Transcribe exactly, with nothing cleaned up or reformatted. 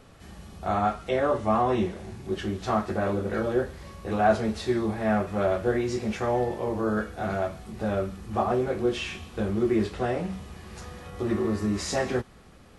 Uh, air volume, which we talked about a little bit earlier. It allows me to have uh, very easy control over uh, the volume at which the movie is playing. I believe it was the center